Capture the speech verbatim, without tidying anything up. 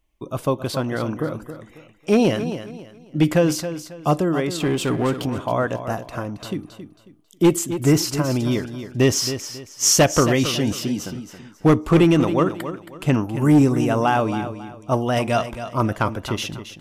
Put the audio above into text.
a focus on your own growth. And because other racers are working hard at that time too. It's this time of year, this separation season, where putting in the work can really allow you a leg up on the competition.